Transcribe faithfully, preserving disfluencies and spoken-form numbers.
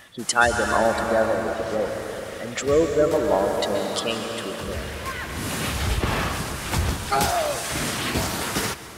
He tied them all together with a rope and drove them along till he came to a mill.